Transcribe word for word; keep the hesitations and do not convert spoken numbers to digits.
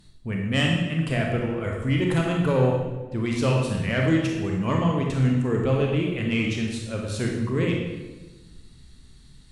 When men and capital are free to come and go, the results in average or normal return for ability in agents of a certain grade.